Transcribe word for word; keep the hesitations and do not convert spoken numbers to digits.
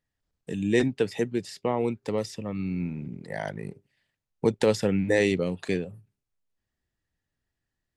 اللي انت بتحب تسمعه وانت مثلا، يعني وانت مثلا نايم او كده.